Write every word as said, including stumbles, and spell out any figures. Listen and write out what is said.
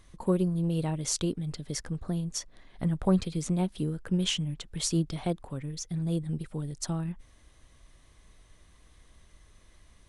accordingly made out a statement of his complaints, and appointed his nephew a commissioner to proceed to headquarters and lay them before the Tsar.